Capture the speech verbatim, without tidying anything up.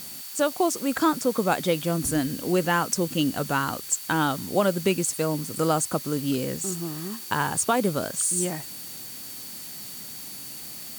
So, of course, we can't talk about Jake Johnson without talking about um, one of the biggest films of the last couple of years, mm-hmm. uh, Spider-Verse. Yeah.